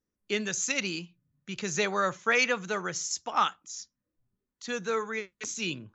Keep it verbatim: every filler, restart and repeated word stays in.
in the city because they were afraid of the response to the racing